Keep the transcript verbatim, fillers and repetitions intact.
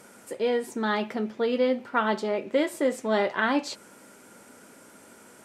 This is my completed project. This is what I